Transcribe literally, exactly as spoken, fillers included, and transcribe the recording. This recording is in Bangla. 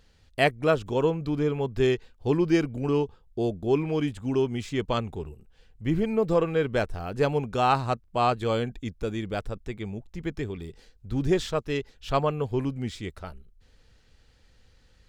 এক গ্লাস গরম দুধের মধ্যে হলুদের গুঁড়ো ও গোলমরিচ গুঁড়ো মিশিয়ে পান করুন। বিভিন্ন ধরনের ব্যথা যেমন গা হাত পা জয়েন্ট ইত্যাদির ব্যথার থেকে মুক্তি পেতে হলে দুধের সাথে সামান্য হলুদ মিশিয়ে খান